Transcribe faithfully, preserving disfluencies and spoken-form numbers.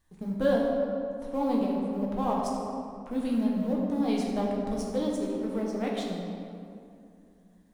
Within birth, throng again from the past, proving that naught dies without a possibility of resurrection.